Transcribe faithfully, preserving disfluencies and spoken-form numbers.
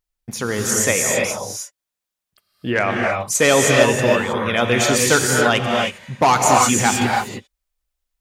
answer is sales. Yeah, yeah. Sales and editorial. You know, there's just certain like boxes you have to